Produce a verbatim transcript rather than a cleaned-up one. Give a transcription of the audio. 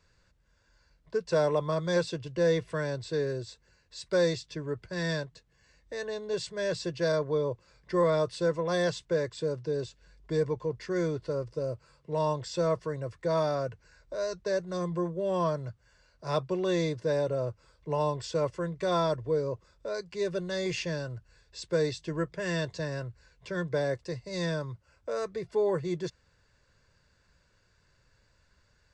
The title of my message today, friends, is Space to Repent. And in this message, I will draw out several aspects of this biblical truth of the long-suffering of God. Uh, that number one, I believe that a long-suffering God will uh, give a nation space to repent and turn back to Him uh, before He decides.